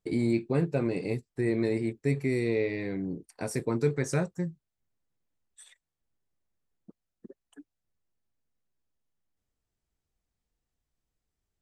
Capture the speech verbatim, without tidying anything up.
Y cuéntame, este, me dijiste que mm, ¿hace cuánto empezaste?